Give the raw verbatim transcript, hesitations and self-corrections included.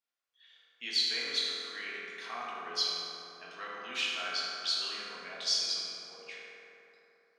He is famous for creating the Condorism and revolutionizing Brazilian Romanticism in poetry.